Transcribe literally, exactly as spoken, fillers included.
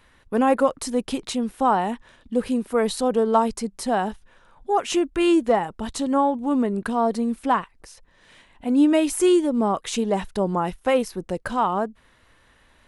When I got to the kitchen fire, looking for a sod of lighted turf, what should be there but an old woman carding flax? And you may see the mark she left on my face with the card.